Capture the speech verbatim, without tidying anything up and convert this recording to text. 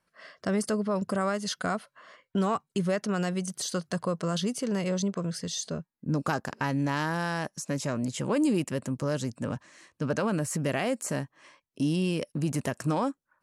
Там есть только, по-моему, кровать и шкаф, но и в этом она видит что-то такое положительное. Я уже не помню, кстати, что. Ну как, она сначала ничего не видит в этом положительного, но потом она собирается и видит окно,